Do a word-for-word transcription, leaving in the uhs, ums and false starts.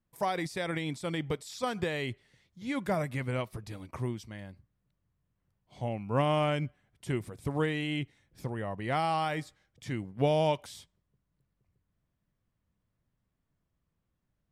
Friday, Saturday, and Sunday. But Sunday, you got to give it up for Dylan Crews, man. Home run, two for three, three R B Is, two walks.